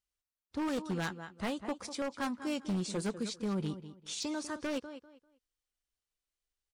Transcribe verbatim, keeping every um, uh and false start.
当駅は大国長管区駅に所属しており、岸の里駅